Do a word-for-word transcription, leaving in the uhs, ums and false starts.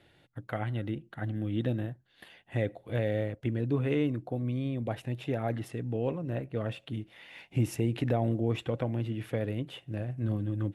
a carne ali, carne moída, né? É, co- é, pimenta do reino, cominho, bastante alho e cebola, né? Que eu acho que isso aí que dá um gosto totalmente diferente, né? No, no, no